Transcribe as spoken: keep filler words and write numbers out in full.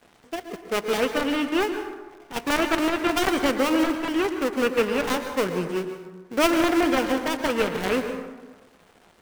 Apply कर लीजिए। Apply करने के बाद इसे दो मिनट के लिए सूखने के लिए आप छोड़ दीजिए। दो मिनट में जब हल्का सा ये ड्राई